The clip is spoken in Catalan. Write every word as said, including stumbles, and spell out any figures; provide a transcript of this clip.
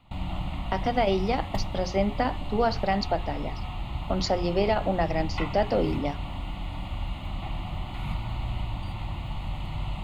A cada illa es presenta dues grans batalles, on s'allibera una gran ciutat o illa.